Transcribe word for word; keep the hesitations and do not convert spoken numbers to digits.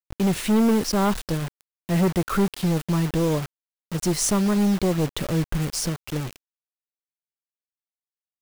In a few minutes after, I heard the creaking of my door, as if someone endeavoured to open it softly.